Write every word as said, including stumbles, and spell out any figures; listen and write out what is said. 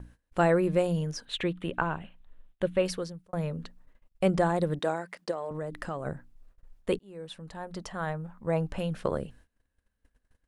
Fiery veins streaked the eye. The face was inflamed and dyed of a dark, dull red color. The ears from time to time rang painfully.